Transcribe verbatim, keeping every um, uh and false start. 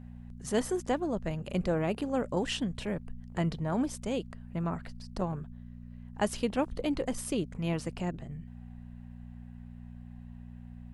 "This is developing into a regular ocean trip, and no mistake," remarked Tom, as he dropped into a seat near the cabin.